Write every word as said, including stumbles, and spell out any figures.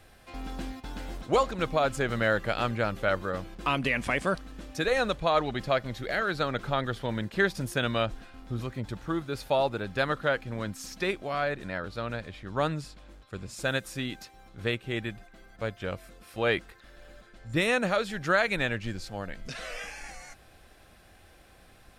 Welcome to Pod Save America. I'm John Favreau. I'm Dan Pfeiffer. Today on the pod, we'll be talking to Arizona Congresswoman Kyrsten Sinema, who's looking to prove this fall that a Democrat can win statewide in Arizona as she runs for the Senate seat vacated by Jeff Flake. Dan, how's your dragon energy this morning?